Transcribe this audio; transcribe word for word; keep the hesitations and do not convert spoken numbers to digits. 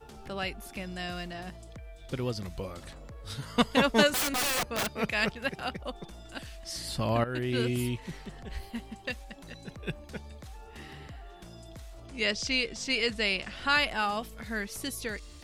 the light skin though, and uh. But it wasn't a bug. It wasn't a bug. I know. Sorry. Yeah, she she is a high elf. Her sister